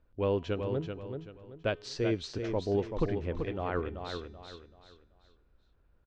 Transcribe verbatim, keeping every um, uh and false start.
Well, gentlemen, that saves the trouble of putting him in irons.